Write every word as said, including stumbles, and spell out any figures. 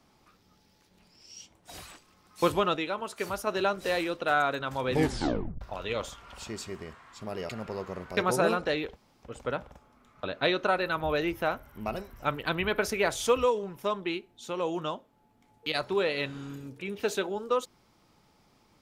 Pues bueno, digamos que más adelante hay otra arena movediza. Oh, Dios. Sí, sí, tío. Se me ha liado. Que no puedo correr para que más adelante hay... Pues espera. Vale, hay otra arena movediza. Vale. A mí, a mí me perseguía solo un zombie, solo uno. Y Atue en quince segundos